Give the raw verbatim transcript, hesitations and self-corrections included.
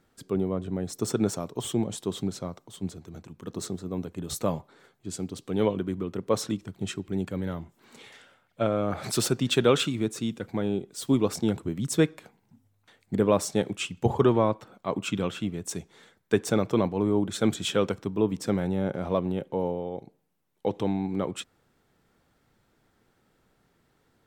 splňovat, že mají sto sedmdesát osm až sto osmdesát osm centimetrů. Proto jsem se tam taky dostal, že jsem to splňoval. Kdybych byl trpaslík, tak mě šoupli nikam jinam. Co se týče dalších věcí, tak mají svůj vlastní jakoby výcvik, kde vlastně učí pochodovat a učí další věci. Teď se na to nabalujou. Když jsem přišel, tak to bylo víceméně hlavně o, o tom naučit